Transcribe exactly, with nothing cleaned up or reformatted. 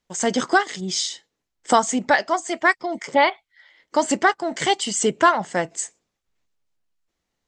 Ça veut dire quoi, riche? Enfin, c'est pas, quand c'est pas concret, quand c'est pas concret, tu sais pas, en fait.